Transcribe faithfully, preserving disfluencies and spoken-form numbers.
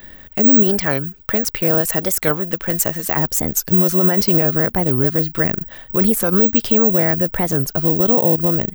In the meantime, Prince Peerless had discovered the princess's absence and was lamenting over it by the river's brim when he suddenly became aware of the presence of a little old woman